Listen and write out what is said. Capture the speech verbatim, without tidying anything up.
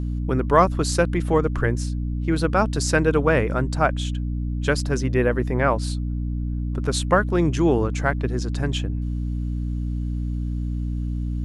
When the broth was set before the prince, he was about to send it away untouched, just as he did everything else. But the sparkling jewel attracted his attention.